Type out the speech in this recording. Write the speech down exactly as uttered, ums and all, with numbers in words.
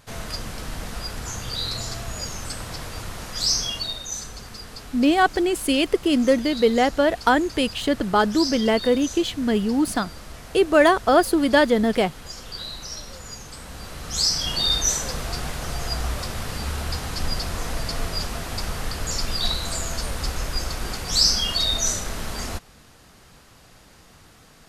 में अपने सेह्त केंदर दे बिल्लै पर अनपेक्षत बाद्धू बिल्लै करी किश मायूस आं। एह् बड़ा असुविधाजनक ऐ।